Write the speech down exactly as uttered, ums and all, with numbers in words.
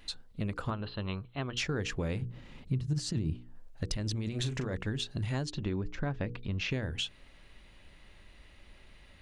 in a condescending, amateurish way into the city, attends meetings of directors, and has to do with traffic in shares.